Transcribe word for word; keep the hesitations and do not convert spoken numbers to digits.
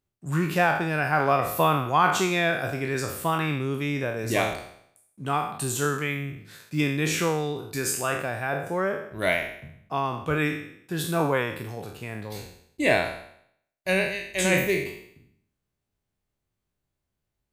recapping it. I had a lot of fun watching it. I think it is a funny movie that is yeah. like not deserving the initial dislike I had for it. Right. Um, but it there's no way it can hold a candle. Yeah. And and I think